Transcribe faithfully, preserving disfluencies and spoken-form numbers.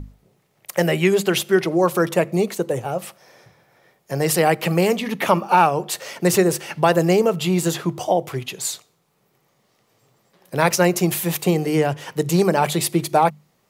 And they use their spiritual warfare techniques that they have. And they say, I command you to come out. And they say this, by the name of Jesus who Paul preaches. In Acts nineteen fifteen, the, uh, the demon actually speaks back.